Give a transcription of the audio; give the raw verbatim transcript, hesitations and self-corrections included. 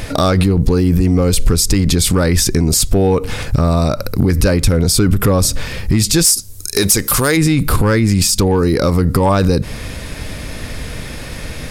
arguably the most prestigious race in the sport uh, with Daytona Supercross. He's just, it's a crazy, crazy story of a guy that